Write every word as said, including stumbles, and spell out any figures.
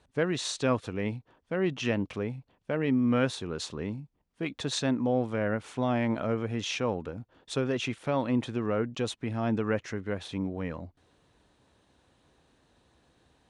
Very stealthily, very gently, very mercilessly, Victor sent Morlvera flying over his shoulder so that she fell into the road just behind the retrogressing wheel.